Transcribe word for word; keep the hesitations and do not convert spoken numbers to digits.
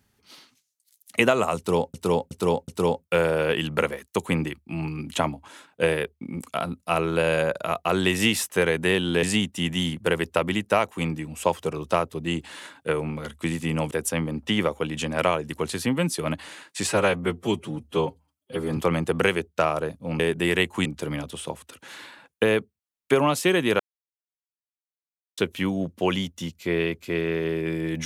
e dall'altro tro, tro, tro, eh, il brevetto. Quindi mh, diciamo eh, al, all'esistere dei requisiti di brevettabilità, quindi un software dotato di eh, un requisiti di innovazione inventiva, quelli generali di qualsiasi invenzione, si sarebbe potuto eventualmente brevettare un, dei requisiti di un determinato software. Eh, per una serie di più politiche che